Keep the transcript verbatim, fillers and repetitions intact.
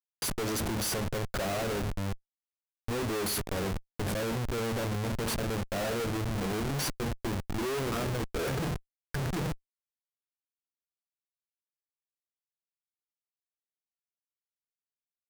as coisas tudo são tão caras. Meu Deus, cara, você faz um treinamento orçamentário ali no mês, você viu lá no terra.